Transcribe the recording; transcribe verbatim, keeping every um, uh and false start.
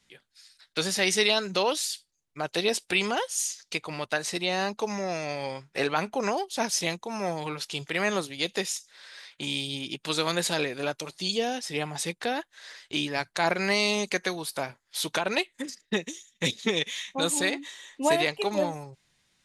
Entonces ahí serían dos materias primas que como tal serían como el banco, ¿no? O sea, serían como los que imprimen los billetes. Y, y pues ¿de dónde sale? De la tortilla, sería más seca. Y la carne, ¿qué te gusta? ¿Su carne? No sé. Ujú. Bueno, es Serían que pues como...